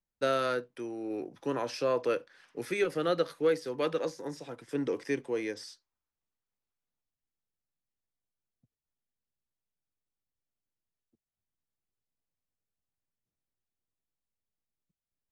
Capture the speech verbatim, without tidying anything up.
وبكون على الشاطئ، وفيه فنادق كويسة، وبقدر أصلا أنصحك بفندق كثير كويس.